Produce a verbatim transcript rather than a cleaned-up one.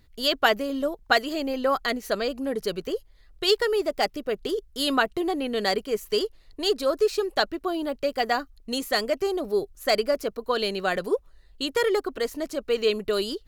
ఏ పదేళ్ళో, పదిహేనేళ్ళో అని సమయజ్ఞుడు చెబితే పీకమీద కత్తిపెట్టి ఈ మట్టున నిన్ను నరికేస్తే నీ జ్యోతిష్యం తప్పిపోయినట్టే కదా నీ సంగతే నువ్వు సరిగా చెప్పుకోలేనివాడవు ఇతరులకు ప్రశ్న చెప్పేదేమిటోయి.